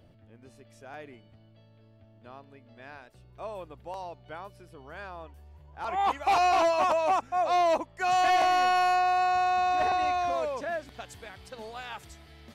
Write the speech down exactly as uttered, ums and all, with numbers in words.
in this exciting non-league match. Oh, and the ball bounces around out of oh! keep. Oh, oh, oh, goal! Cortez cuts back to the left.